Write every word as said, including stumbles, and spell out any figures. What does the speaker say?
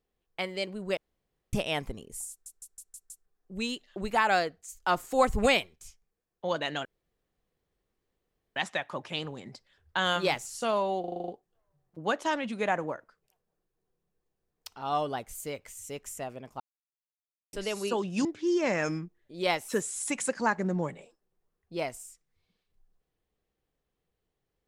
and then we went to Anthony's. We we got a a fourth wind. Oh, that no, that's that cocaine wind. Um, yes. So, what time did you get out of work? Oh, like six, six, seven o'clock. So then we. So U P M. Yes. To six o'clock in the morning. Yes.